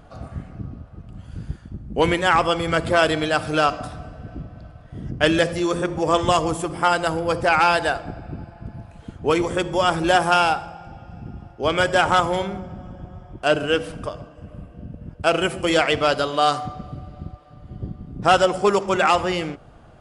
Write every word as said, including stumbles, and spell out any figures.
ومن أعظم مكارم الأخلاق التي يحبها الله سبحانه وتعالى ويحب أهلها ومدحهم الرفق. الرفق يا عباد الله هذا الخلق العظيم